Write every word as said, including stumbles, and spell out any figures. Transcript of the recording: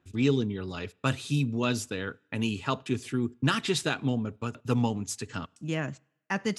real in your life, but he was there and he helped you through not just that moment, but the moments to come. Yes. At the